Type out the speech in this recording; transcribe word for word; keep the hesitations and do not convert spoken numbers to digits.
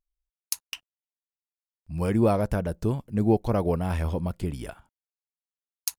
Mweri wa gatandatũ nĩguo ũkoragwo na heho makĩria.